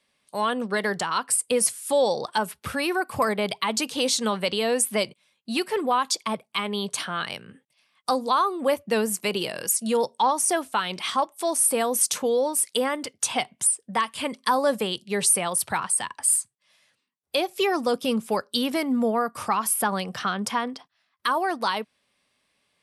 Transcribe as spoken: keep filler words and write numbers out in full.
on Ritter Docs is full of pre-recorded educational videos that you can watch at any time. Along with those videos, you'll also find helpful sales tools and tips that can elevate your sales process. If you're looking for even more cross-selling content, our library